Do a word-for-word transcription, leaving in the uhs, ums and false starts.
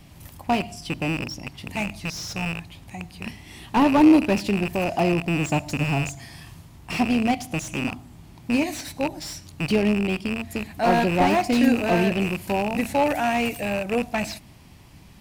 quite stupendous, actually. Thank you so much. Thank you. I have one more question before I open this up to the House. Have you met Taslima? Yes, of course. During the making of the, uh, of the writing, to, uh, or even before? Before I uh, wrote my